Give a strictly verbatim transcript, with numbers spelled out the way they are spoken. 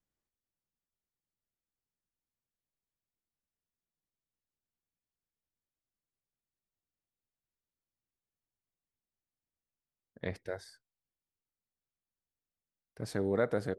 ¿Estás, estás segura? ¿Estás